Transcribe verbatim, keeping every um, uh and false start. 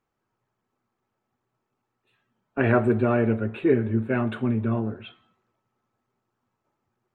I have the diet of a kid who found twenty dollars.